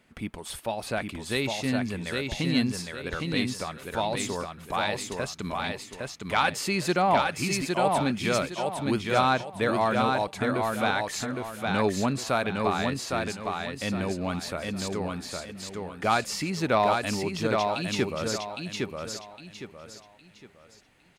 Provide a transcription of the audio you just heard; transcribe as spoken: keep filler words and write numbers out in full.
people's false accusations, false accusations and their opinions, and their that opinions are based on false or biased testimony. God sees it all. God He's the ultimate judge. With God, there are no alternative facts, no one-sided bias, and no one-sided stories. God sees it all and will judge each of us.